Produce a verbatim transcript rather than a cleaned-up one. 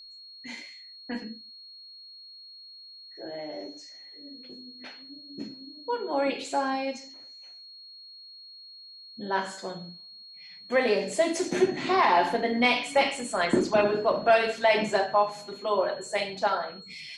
Good. One more each side. Last one. Brilliant. So to prepare for the next exercises where we've got both legs up off the floor at the same time,